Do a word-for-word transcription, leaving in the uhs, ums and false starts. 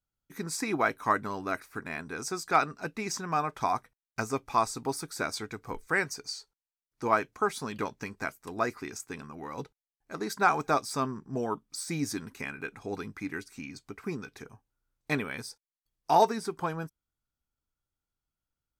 You can see why Cardinal-elect Fernandez has gotten a decent amount of talk as a possible successor to Pope Francis, though I personally don't think that's the likeliest thing in the world, at least not without some more seasoned candidate holding Peter's keys between the two. Anyways, all these appointments